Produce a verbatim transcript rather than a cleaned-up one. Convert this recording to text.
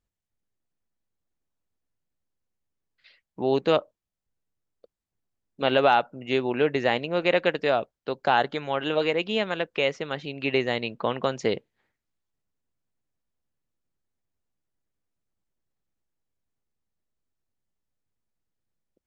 वो तो मतलब आप मुझे बोलो डिजाइनिंग वगैरह करते हो आप, तो कार के मॉडल वगैरह की, या मतलब कैसे मशीन की डिजाइनिंग कौन कौन से?